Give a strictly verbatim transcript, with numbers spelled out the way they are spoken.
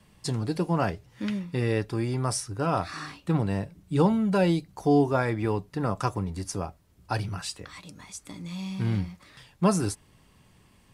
にも出てこない、うんえー、と言いますが、はい、でもね四大公害病っていうのは過去に実はありましてありましたね、うん、まずです